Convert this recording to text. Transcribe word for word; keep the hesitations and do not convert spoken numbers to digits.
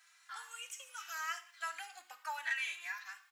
เอาไว้จริงเหรอคะเราเรื่องอุปกรณ์อะไรอย่างเงี้ยคะ